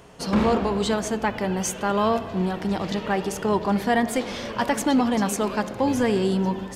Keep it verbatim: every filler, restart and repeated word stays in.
Hovor bohužel se tak nestalo, umělkyně odřekla i tiskovou konferenci a tak jsme mohli naslouchat pouze jejímu